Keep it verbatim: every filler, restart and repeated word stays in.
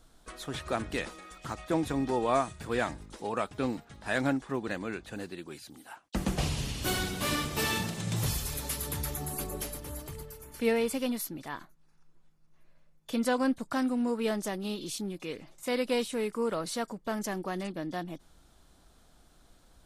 소식과 함께 각종 정보와 교양, 오락 등 다양한 프로그램을 전해드리고 있습니다. 브이오에이 세계뉴스입니다. 김정은 북한 국무위원장이 이십육 일 세르게이 쇼이구 러시아 국방장관을 면담했다.